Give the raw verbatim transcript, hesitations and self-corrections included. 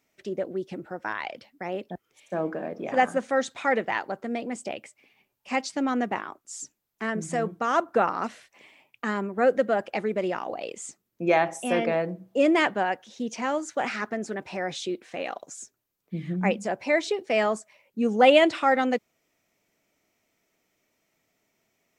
that we can provide, right? That's so good. Yeah. So that's the first part of that. Let them make mistakes. Catch them on the bounce. Um, mm-hmm. So Bob Goff um, wrote the book, Everybody Always. Yes. And so good. In that book, he tells what happens when a parachute fails. Mm-hmm. All right. So a parachute fails, you land hard on the